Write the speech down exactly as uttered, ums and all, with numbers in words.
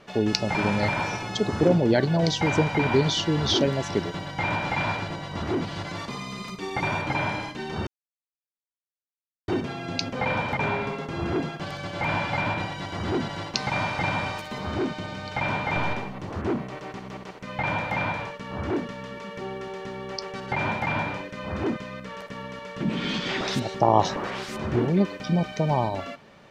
こういう感じでね、ちょっとこれはもうやり直しを前提に練習にしちゃいますけど。決まった。ようやく決まったな。